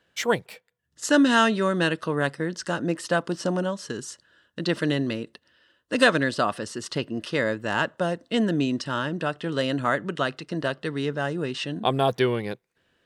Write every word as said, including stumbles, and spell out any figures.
shrink. Somehow your medical records got mixed up with someone else's, a different inmate. The governor's office is taking care of that, but in the meantime, Doctor Leonhardt would like to conduct a reevaluation. I'm not doing it.